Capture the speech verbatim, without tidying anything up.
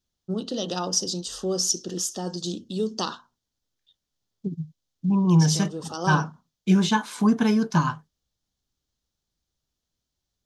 Muito legal se a gente fosse para o estado de Utah. Menina, Você já você ouviu tá. falar? Eu já fui para Utah.